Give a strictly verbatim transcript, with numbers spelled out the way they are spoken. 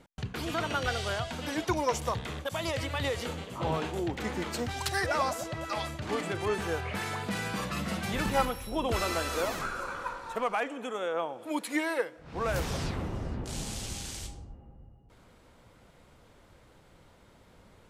한 사람만 가는 거예요? 근데 일 등으로 가고 싶다. 네, 빨리 해야지, 빨리 해야지. 와, 이거 어떻게 됐지? 오케이, 나왔어. 나와. 보여주세요, 보여주세요. 이렇게 하면 죽어도 못 한다니까요? 제발 말 좀 들어요, 형. 그럼 어떻게 해? 몰라요.